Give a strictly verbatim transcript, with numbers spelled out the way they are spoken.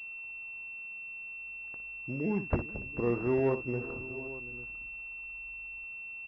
мультик про животных.